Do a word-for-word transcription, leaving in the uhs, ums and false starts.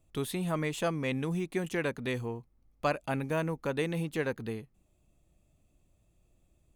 ਤੁਸੀਂ ਹਮੇਸ਼ਾ ਮੈਨੂੰ ਹੀ ਕਿਉਂ ਝਿੜਕਦੇ ਹੋ ਪਰ ਅਨਘਾ ਨੂੰ ਕਦੇ ਨਹੀਂ ਝਿੜਕਦੇ?